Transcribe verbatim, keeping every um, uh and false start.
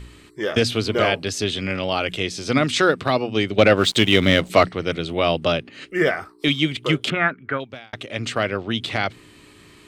Yeah, this was a no. bad decision in a lot of cases. And I'm sure it probably, whatever studio may have fucked with it as well. But yeah, you but, you can't go back and try to recap